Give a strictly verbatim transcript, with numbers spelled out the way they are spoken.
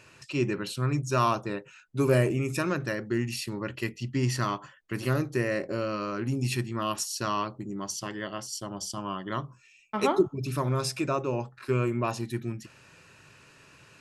schede personalizzate, dove inizialmente è bellissimo perché ti pesa praticamente eh, l'indice di massa, quindi massa grassa, massa magra, e Ah, dopo ti fa una scheda ad hoc in base ai tuoi punti